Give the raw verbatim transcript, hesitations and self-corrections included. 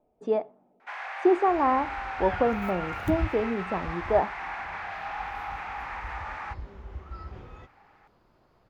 接接下来我会每天给你讲一个。